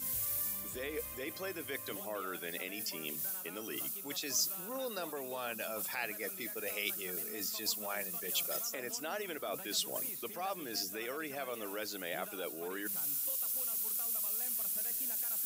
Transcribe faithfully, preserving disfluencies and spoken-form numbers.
They they play the victim harder than any team in the league. Which is rule number one of how to get people to hate you, is just whine and bitch about stuff. And it's not even about this one. The problem is, is they already have on the resume after that Warrior